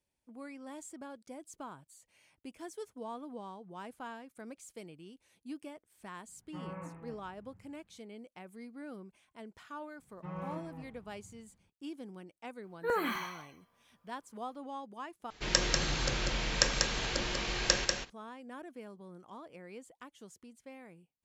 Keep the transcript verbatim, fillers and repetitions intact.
Worry less about dead spots, because with wall-to-wall Wi-Fi from Xfinity, you get fast speeds, reliable connection in every room, and power for all of your devices, even when everyone's online. That's wall-to-wall Wi-Fi. Supply not available in all areas. Actual speeds vary.